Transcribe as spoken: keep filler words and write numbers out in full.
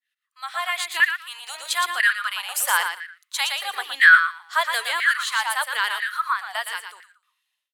महाराष्ट्रात हिंदूंच्या परंपरेनुसार चैत्र महिना हा नव्या वर्षाचा प्रारंभ मानला जातो.